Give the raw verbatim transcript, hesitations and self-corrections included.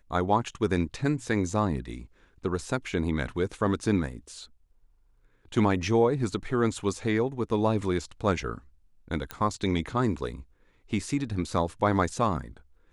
I watched with intense anxiety the reception he met with from its inmates. To my joy, his appearance was hailed with the liveliest pleasure, and accosting me kindly, he seated himself by my side,